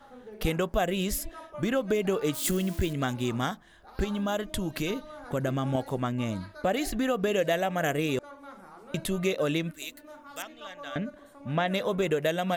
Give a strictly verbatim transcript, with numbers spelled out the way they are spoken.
Kendo Paris biro bedo e chuny piny mangima, piny mar tuke koda mamoko mang'eny. Paris biro bedo dala mar ariyo e tuke Olympic bang' London mane obedo dala mar